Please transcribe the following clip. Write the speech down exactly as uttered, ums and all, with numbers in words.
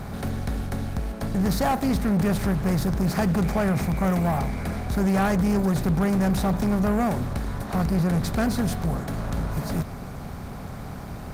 The Southeastern District basically has had good players for quite a while. So the idea was to bring them something of their own. Hockey's an expensive sport.